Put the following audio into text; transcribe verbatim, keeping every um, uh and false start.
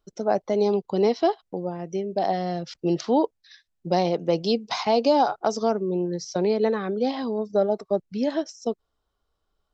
الطبقة التانية من الكنافة، وبعدين بقى من فوق ب- بجيب حاجة أصغر من الصينية اللي أنا عاملاها، وأفضل أضغط بيها الصاج